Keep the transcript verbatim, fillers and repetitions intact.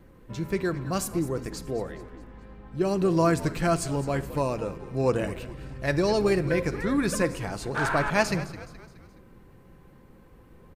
which you figure must be worth exploring. Yonder lies the castle of my father, Mordek, and the only way to make it through to said castle is by passing...